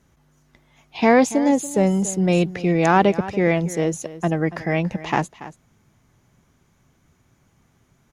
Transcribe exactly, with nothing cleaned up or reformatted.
Harrison has since made periodic appearances on a recurring capacity.